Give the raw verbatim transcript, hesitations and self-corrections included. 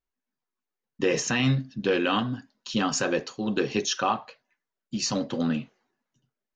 Des scènes de L'homme qui en savait trop de Hitchcock y sont tournées.